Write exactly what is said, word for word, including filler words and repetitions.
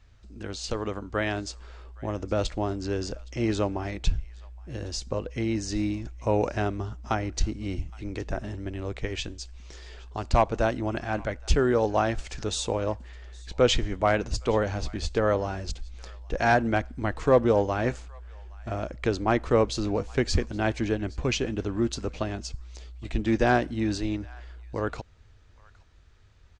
there's several different brands. One of the best ones is Azomite. It's spelled A Z O M I T E. You can get that in many locations. On top of that, you want to add bacterial life to the soil, especially if you buy it at the store. It has to be sterilized. To add mic microbial life, because uh, microbes is what fixate the nitrogen and push it into the roots of the plants. You can do that using what are called